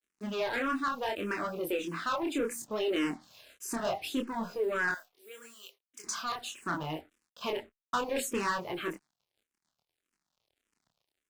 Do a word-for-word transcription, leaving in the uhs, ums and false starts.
Yeah, I don't have that in my organization. How would you explain it so that people who are really detached from it can understand and have